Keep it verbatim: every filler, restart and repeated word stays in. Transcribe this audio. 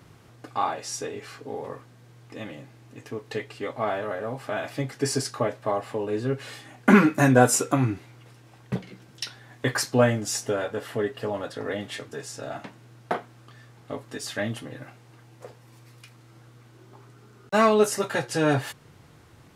eye safe, or I mean it will take your eye right off. I think this is quite powerful laser, and that's um, explains the the forty kilometer range of this uh, of this range meter. Now let's look at uh,